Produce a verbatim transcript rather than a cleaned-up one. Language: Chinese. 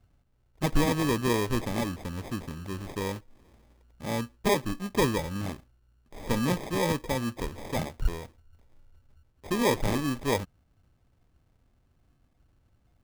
那提到这个就会想到以前的事情，就是说，呃，到底一个人什么时候开始走下坡？其实我常遇过。